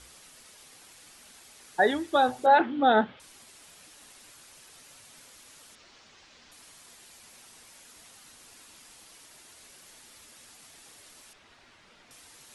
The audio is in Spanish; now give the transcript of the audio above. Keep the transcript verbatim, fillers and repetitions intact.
¡Hay un fantasma!